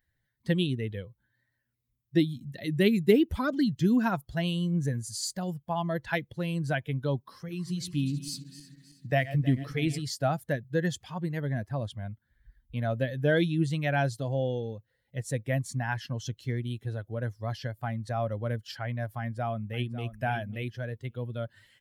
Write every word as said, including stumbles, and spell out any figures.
To me, they do. They, they, they probably do have planes and stealth bomber type planes that can go crazy speeds, that can do crazy stuff that they're just probably never going to tell us, man. You know, they're, they're using it as the whole, it's against national security because, like, what if Russia finds out or what if China finds out and they make that and they try to take over the...